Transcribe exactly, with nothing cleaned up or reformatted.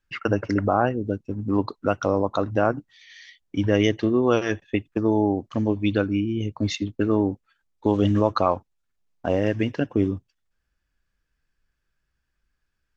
daquele bairro, daquele, lo- daquela localidade, e daí é tudo é feito pelo, promovido ali, reconhecido pelo governo local. Aí é bem tranquilo.